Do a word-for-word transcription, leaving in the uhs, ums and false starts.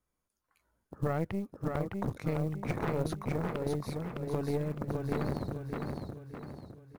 Writing about cocaine was commonplace in Bolivian.